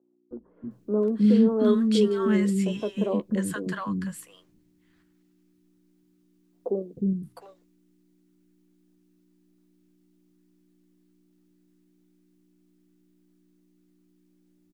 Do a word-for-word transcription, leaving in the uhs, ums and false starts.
Não tinham não esse, tinham esse, essa troca, essa assim, troca, assim. Com, com